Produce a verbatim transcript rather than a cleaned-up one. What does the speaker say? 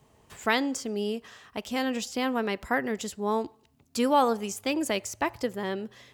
friend to me. I can't understand why my partner just won't do all of these things I expect of them